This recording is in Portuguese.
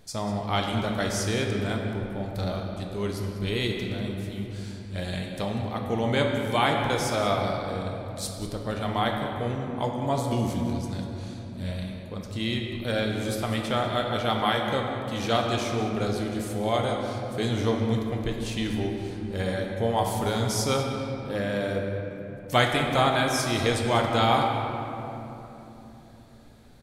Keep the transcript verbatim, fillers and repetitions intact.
são a Linda Caicedo, né, por conta de dores no peito, né, enfim. É, então a Colômbia vai para essa é, disputa com a Jamaica com algumas dúvidas, né? É, enquanto que é, justamente a, a Jamaica, que já deixou o Brasil de fora, fez um jogo muito competitivo é, com a França, é, vai tentar, né, se resguardar